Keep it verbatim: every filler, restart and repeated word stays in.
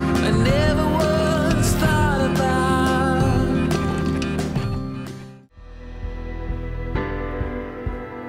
I never once thought about.